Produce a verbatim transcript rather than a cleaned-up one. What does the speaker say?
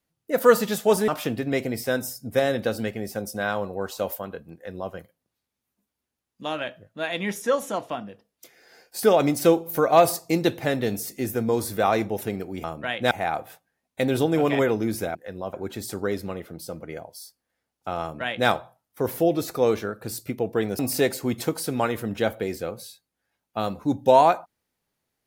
Yeah, first, it just wasn't an option. Didn't make any sense then. It doesn't make any sense now. And we're self-funded and, and loving it. Love it. Yeah. And you're still self-funded. Still, I mean, so for us, independence is the most valuable thing that we um, right. now have. And there's only one okay. way to lose that and love it, which is to raise money from somebody else. Um, right. Now, for full disclosure, because people bring this in six, we took some money from Jeff Bezos, um, who bought